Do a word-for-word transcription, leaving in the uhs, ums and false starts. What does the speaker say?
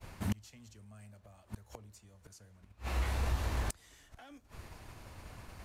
you changed your mind about the quality of the ceremony? Um,